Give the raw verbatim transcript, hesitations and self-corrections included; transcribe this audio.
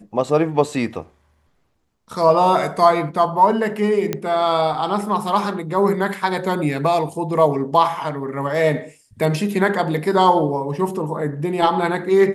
مصاريف بسيطة. خلاص طيب، طب بقول لك ايه انت، انا اسمع صراحة ان الجو هناك حاجة تانية بقى، الخضرة والبحر والروقان. انت مشيت هناك قبل كده و- وشفت الخ- الدنيا عاملة هناك ايه؟